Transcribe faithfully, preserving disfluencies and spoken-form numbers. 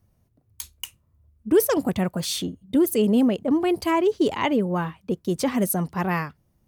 Dutsen Kwatarkwashi dutse ne mai ɗimbin tarihi a arewa da ke jihar Zamfara.